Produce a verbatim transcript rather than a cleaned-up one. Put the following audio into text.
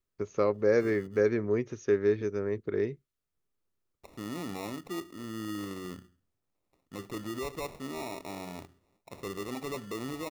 O pessoal bebe, bebe muita cerveja também por aí. Sim, muito e. Mas que eu diria que assim, a, a, a cerveja é uma coisa bem